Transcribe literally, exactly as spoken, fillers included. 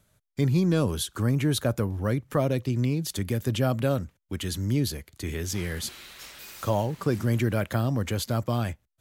And he knows Grainger's got the right product he needs to get the job done, which is music to his ears. Call, click Grainger dot com, or just stop by.